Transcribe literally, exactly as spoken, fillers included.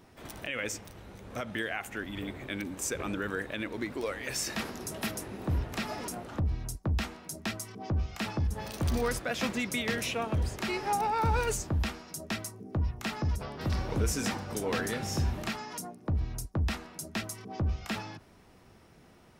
Anyways, we'll have beer after eating and sit on the river, and it will be glorious. More specialty beer shops. Yes! Well, this is glorious.